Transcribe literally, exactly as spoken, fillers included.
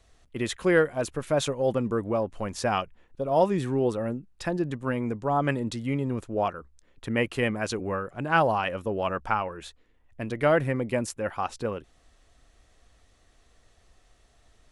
It is clear, as Professor Oldenburg well points out, that all these rules are intended to bring the Brahmin into union with water, to make him, as it were, an ally of the water powers, and to guard him against their hostility.